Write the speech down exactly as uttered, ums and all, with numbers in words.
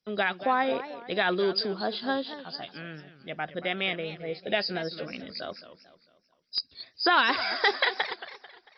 got quiet. They got a little too hush hush. I was like, mm, they're about to put that mandate in place. But that's another story in itself. So I,